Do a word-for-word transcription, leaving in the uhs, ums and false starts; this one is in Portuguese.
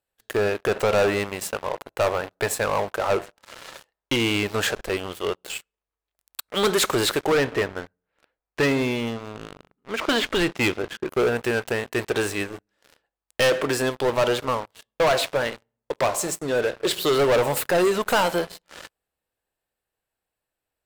que, que a tourada e a missa, malta. Está bem, pensem lá um bocado e não chateiem os outros. Uma das coisas que a quarentena tem... umas coisas positivas que a quarentena tem, tem trazido é, por exemplo, lavar as mãos. Eu acho bem. Opa, sim senhora, as pessoas agora vão ficar educadas.